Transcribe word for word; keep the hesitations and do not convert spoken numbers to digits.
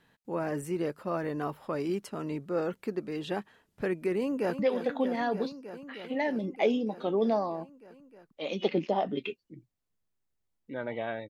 وزیر کار نافخایی توني بيرك دبيجا برجرينجا وتاكلها بص احلى من اي مكرونه انت كلتها قبل كده. انا جعان.